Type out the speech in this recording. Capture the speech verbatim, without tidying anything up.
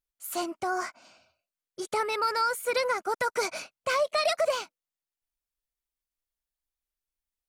戦闘、炒め物をするがごとく大火力で。